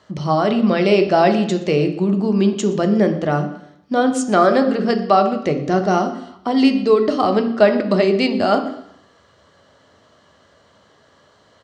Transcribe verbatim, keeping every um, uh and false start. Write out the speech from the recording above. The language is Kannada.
ಭಾರಿ ಮಳೆ ಗಾಳಿ ಜೊತೆ ಗುಡ್ಗು ಮಿಂಚು ಬಂದ ನಂತರ ನಾನು ಸ್ನಾನಗೃಹದ ಬಾಗ್ಲು ತೆಗ್ದಾಗ ಅಲ್ಲಿ ದೊಡ್ಡ ಹಾವನ್ ಕಂಡು ಭಯದಿಂದ